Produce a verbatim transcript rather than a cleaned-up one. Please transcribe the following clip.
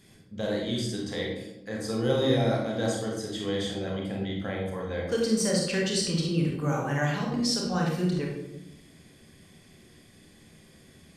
than it used to take. It's a really a, a desperate situation that we can be praying for there. Clifton says churches continue to grow and are helping supply food to their